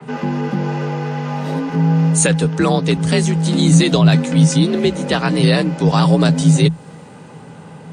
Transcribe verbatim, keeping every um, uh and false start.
Cette plante est très utilisée dans la cuisine méditerranéenne pour aromatiser